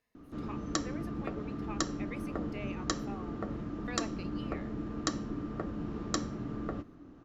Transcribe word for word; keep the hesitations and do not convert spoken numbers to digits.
talk. There was a point where we talked every single day on the phone for like a year.